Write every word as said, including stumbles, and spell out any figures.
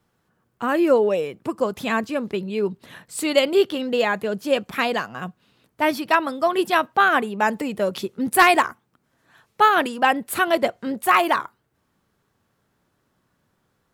哎呦喂，不过听众朋友，虽然你已经掠到这个歹人啊，但是甲问讲你这百二万对倒去，毋知啦。百二万藏诶着毋知啦。